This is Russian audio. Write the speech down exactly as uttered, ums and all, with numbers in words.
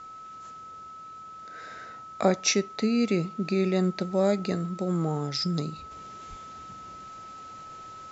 а четыре гелендваген бумажный